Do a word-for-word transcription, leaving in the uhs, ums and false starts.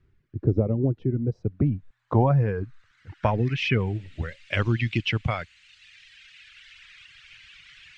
because I don't want you to miss a beat. Go ahead and follow the show wherever you get your podcast.